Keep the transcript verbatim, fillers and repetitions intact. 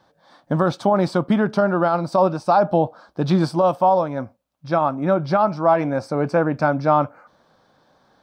In verse twenty, so Peter turned around and saw the disciple that Jesus loved following him, John. You know, John's writing this, so it's every time John